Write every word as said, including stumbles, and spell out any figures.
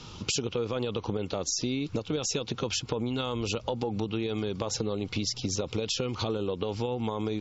przygotowywania dokumentacji. Natomiast ja tylko przypominam, że obok budujemy basen olimpijski z zapleczem, halę lodową, mamy